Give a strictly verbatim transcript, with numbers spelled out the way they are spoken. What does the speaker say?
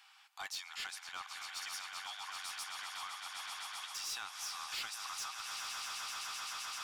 один и шесть миллиардов инвестиций долларов здесь накрывают пятьдесят шесть процентов.